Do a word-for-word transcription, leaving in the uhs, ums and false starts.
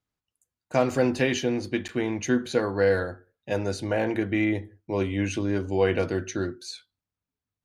Confrontations between troops are rare, and this Mangabe will usually avoid other troops.